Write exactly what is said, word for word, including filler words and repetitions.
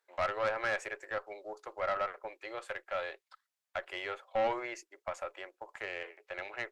Sin embargo, déjame decirte que fue un gusto poder hablar contigo acerca de aquellos hobbies y pasatiempos que tenemos en